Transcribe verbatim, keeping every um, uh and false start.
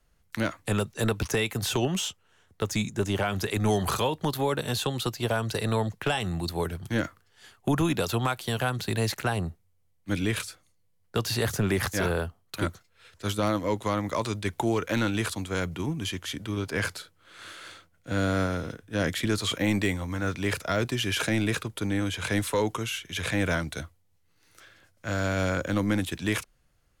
Ja. En, dat, en dat betekent soms dat die, dat die ruimte enorm groot moet worden en soms dat die ruimte enorm klein moet worden. Ja. Hoe doe je dat? Hoe maak je een ruimte ineens klein? Met licht. Dat is echt een licht ja. uh, truc. Ja. Dat is daarom ook waarom ik altijd decor en een lichtontwerp doe. Dus ik doe dat echt... Uh, ja, ik zie dat als één ding. Op het moment dat het licht uit is, is er geen licht op toneel, is er geen focus, is er geen ruimte. Uh, en op het moment dat je het licht